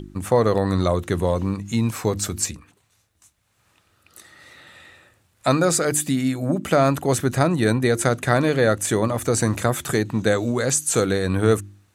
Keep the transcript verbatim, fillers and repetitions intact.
und Forderungen laut geworden, ihn vorzuziehen. Anders als die E U plant Großbritannien derzeit keine Reaktion auf das Inkrafttreten der U S-Zölle in Höhe